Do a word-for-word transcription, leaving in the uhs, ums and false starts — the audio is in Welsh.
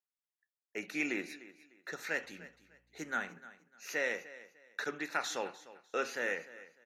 ei gilydd, cyffredin, hunain, lle, cymdeithasol, y lle.